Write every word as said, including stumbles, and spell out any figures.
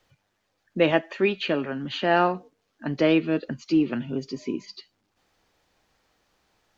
They had three children, Michelle and David and Stephen, who is deceased.